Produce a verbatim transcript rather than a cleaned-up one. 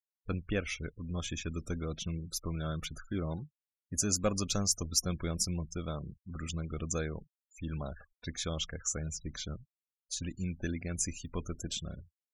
Ten pierwszy odnosi się do tego, o czym wspomniałem przed chwilą i co jest bardzo często występującym motywem w różnego rodzaju filmach czy książkach science fiction, czyli inteligencje hipotetyczne,